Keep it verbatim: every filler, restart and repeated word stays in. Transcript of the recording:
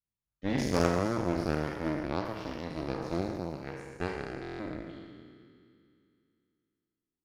Diese diese klimatische Isolation